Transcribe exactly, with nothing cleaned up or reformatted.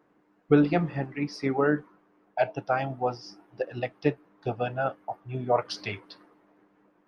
William Henry Seward at the time was the elected governor of New York State.